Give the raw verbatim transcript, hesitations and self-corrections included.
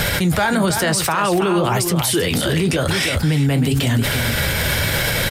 Mine børn hos deres far og Ole udrejste betyder ikke noget ligeglad, men man vil gerne.